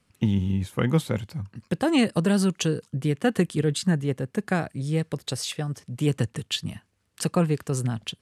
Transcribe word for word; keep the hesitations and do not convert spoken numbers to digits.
I swojego serca. Pytanie od razu, czy dietetyk i rodzina dietetyka je podczas świąt dietetycznie? Cokolwiek to znaczy.